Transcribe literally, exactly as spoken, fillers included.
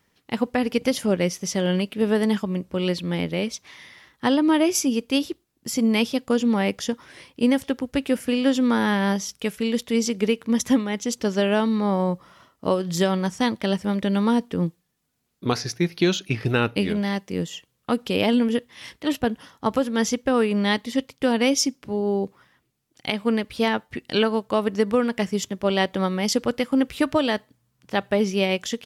Έχω πάει αρκετές φορές στη Θεσσαλονίκη, βέβαια δεν έχω μείνει πολλές μέρες, αλλά μου αρέσει γιατί έχει συνέχεια κόσμο έξω. Είναι αυτό που είπε και ο φίλος μας και ο φίλος του Easy Greek μας σταμάτησε στο δρόμο, ο Τζόναθαν, καλά θυμάμαι το όνομά του. Μας συστήθηκε ως Ιγνάτιος. Ιγνάτιος. Οκ, okay, αλλά νομίζω... Τέλος πάντων, όπως μας είπε ο Ιγνάτιος ότι του αρέσει που έχουν πια, λόγω COVID δεν μπορούν να καθίσουν πολλά άτομα μέσα, οπότε έχουν πιο πολλά τραπέζια έξω και